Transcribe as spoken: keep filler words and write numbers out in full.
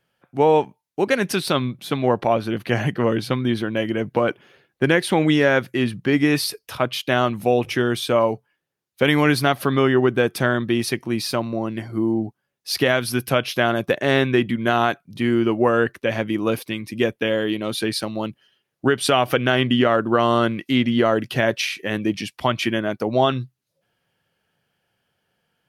Well, we'll get into some some more positive categories. Some of these are negative, but the next one we have is biggest touchdown vulture. So if anyone is not familiar with that term, basically someone who scabs the touchdown at the end. They do not do the work, the heavy lifting to get there. You know, say someone rips off a ninety-yard run, eighty-yard catch, and they just punch it in at the one.